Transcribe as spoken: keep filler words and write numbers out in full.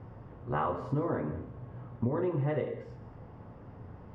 loud snoring, morning headaches,